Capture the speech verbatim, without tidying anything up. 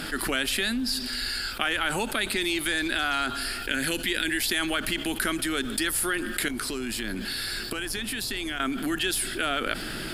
your questions. I, I hope I can even uh, help you understand why people come to a different conclusion. But it's interesting, um, we're just uh,